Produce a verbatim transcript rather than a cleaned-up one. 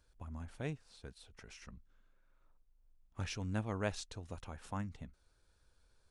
By my faith, said Sir Tristram, I shall never rest till that I find him.